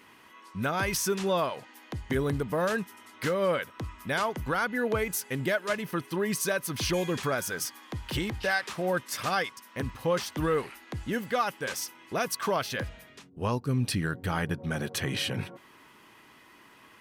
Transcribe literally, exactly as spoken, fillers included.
Nice and low. Feeling the burn? Good. Now grab your weights and get ready for three sets of shoulder presses. Keep that core tight and push through. You've got this. Let's crush it. Welcome to your guided meditation.